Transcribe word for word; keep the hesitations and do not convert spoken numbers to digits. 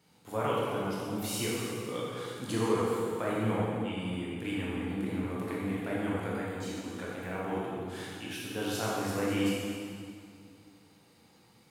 поворот к тому, что мы всех э, героев поймем и примем или не примем, но, по крайней мере, поймем, как они тикают, как они работают, и что даже самые злодейские